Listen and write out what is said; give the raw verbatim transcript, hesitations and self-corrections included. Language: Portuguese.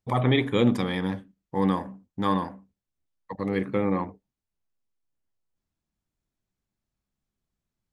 Campeonato americano também, né? Ou não? Não, não. Campeonato americano não.